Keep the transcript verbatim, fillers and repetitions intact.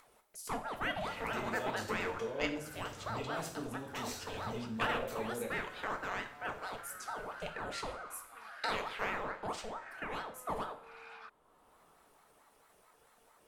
Demais produtos em Maracanã.